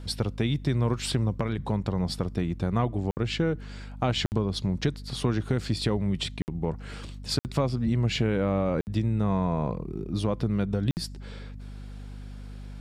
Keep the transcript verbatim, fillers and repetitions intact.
стратегиите и нарочно са им направили контра на стратегиите. Една говореше, аз ще бъда с момчетата, сложиха в изцяло момически отбор. След това имаше а, един а, златен медалист,